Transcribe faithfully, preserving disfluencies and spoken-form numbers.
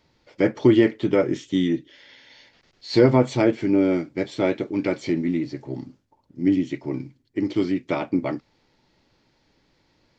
Webprojekte, da ist die Serverzeit für eine Webseite unter zehn Millisekunden, Millisekunden, inklusive Datenbank.